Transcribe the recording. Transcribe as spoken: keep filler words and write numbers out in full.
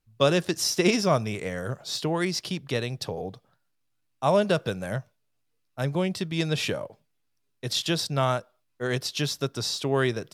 But if it stays on the air, stories keep getting told. I'll end up in there. I'm going to be in the show. It's just not, or it's just that the story that